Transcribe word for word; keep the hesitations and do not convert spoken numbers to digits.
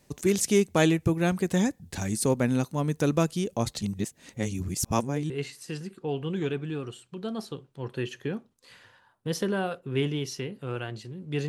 South Wales के एक pilot programme के तहत ढाई सौ बैनुल-अक़वामी तलबा की Australian eşitsizlik olduğunu görebiliyoruz. Burada nasıl ortaya çıkıyor? Mesela velisi öğrencinin birinci